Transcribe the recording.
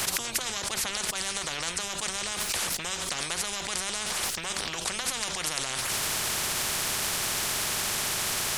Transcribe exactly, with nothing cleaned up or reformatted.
वस्तूंचा वापर सगळ्यात पहिल्यांदा दगडांचा वापर झाला, मग तांब्याचा वापर झाला, मग लोखंडाचा वापर झाला.